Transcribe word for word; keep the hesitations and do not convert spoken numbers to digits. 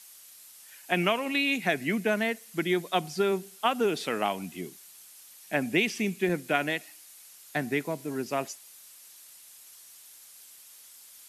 And not only have you done it, but you've observed others around you. And they seem to have done it, and they got the results